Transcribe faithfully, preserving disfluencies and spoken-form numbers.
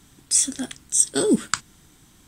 So that's, oh,